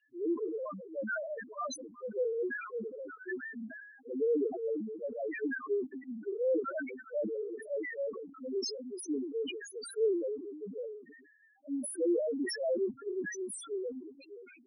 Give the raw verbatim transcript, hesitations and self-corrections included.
And so I decided to